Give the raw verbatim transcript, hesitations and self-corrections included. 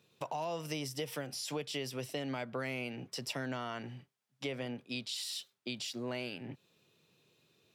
all of these different switches within my brain to turn on given each each lane.